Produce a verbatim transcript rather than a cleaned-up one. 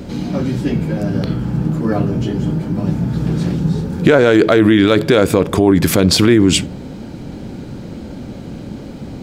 How do you think uh, Corey and James would combine? Yeah, I, I really liked it. I thought Corey defensively was